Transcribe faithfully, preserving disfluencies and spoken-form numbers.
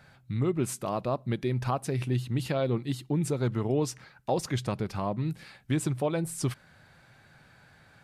Möbel-Startup, mit dem tatsächlich Michael und ich unsere Büros ausgestattet haben. Wir sind vollends zufrieden.